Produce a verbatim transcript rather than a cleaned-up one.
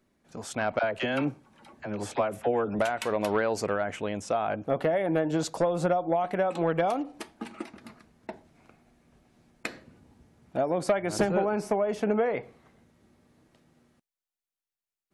It'll snap back in, and it'll slide forward and backward on the rails that are actually inside. Okay, and then just close it up, lock it up, and we're done? That looks like a That's simple it. installation to me.